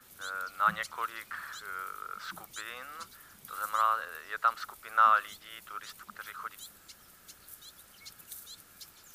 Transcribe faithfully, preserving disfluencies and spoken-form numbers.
na několik skupin. To znamená, je tam skupina lidí, turistů, kteří chodí